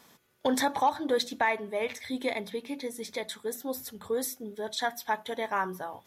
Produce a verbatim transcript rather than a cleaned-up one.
Unterbrochen durch die beiden Weltkriege entwickelte sich der Tourismus zum größten Wirtschaftsfaktor der Ramsau.